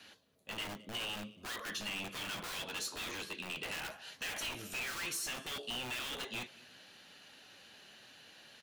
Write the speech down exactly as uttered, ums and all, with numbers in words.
And then name, brokerage name, phone number, all the disclosures that you need to have. That's a very simple email that you